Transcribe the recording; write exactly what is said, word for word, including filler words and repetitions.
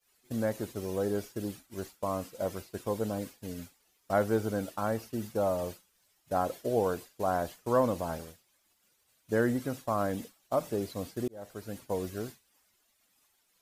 connected to the latest city response efforts to COVID nineteen by visiting icgov dot org slash coronavirus. There you can find updates on city efforts and closures,